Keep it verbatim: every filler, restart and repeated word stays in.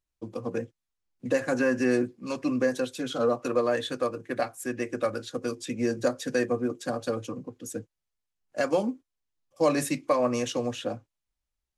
বলতে হবে। দেখা যায় যে নতুন ব্যাচ আসছে, রাতের বেলা এসে তাদেরকে ডাকছে, ডেকে তাদের সাথে হচ্ছে গিয়ে যাচ্ছে তাই ভাবে হচ্ছে আচার আচরণ করতেছে। এবং ফলে সিট পাওয়া নিয়ে সমস্যা,